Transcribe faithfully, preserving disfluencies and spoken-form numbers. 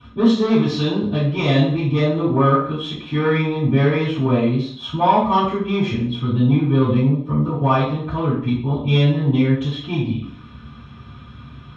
Miss Davidson again began the work of securing in various ways small contributions for the new building from the white and colored people in and near Tuskegee.